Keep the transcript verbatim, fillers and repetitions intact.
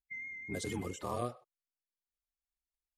Mesajım var usta.